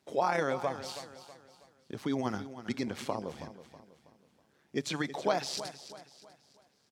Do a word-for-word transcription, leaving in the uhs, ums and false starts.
require of us if we want to begin to follow him. It's a request